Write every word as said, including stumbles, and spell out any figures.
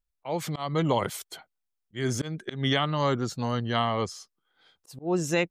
Aufnahme läuft. Wir sind im Januar des neuen Jahres. zwei Komma sechs